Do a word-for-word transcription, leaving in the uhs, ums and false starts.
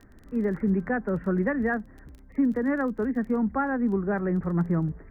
y del sindicato Solidaridad sin tener autorización para divulgar la información.